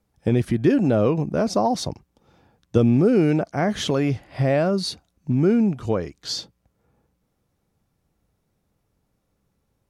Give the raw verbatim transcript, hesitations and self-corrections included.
And if you did know, that's awesome. The moon actually has moonquakes.